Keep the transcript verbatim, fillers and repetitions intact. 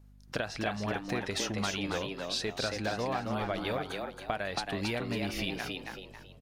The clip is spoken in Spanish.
Tras la muerte de su marido, se trasladó a Nueva York para estudiar medicina.